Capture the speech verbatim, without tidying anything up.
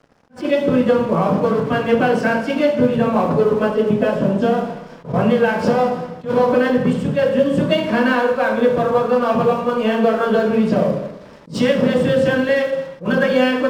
साँच्चीकै टुरिज्म हबको रूपमा नेपाल साँच्चीकै टुरिज्म हबको रूपमा चाहिँ विकास हुन्छ भन्ने लाग्छ। त्यो भएको हुनाले विश्वका जुनसुकै खानाहरूको हामीले प्रवर्धन अवलम्बन यहाँ गर्न जरुरी छ। सेफ एसोसिएसनले हुन त यहाँको